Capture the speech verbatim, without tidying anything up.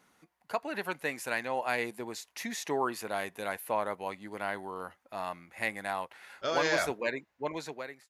A couple of different things that I know. I there was two stories that I that I thought of while you and I were um, hanging out. Oh One was the yeah. wedding. One was the wedding